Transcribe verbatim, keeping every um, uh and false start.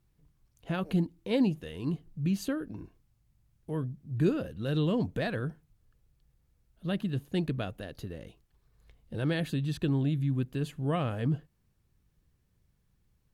How can anything be certain or good, let alone better? I'd like you to think about that today. And I'm actually just going to leave you with this rhyme.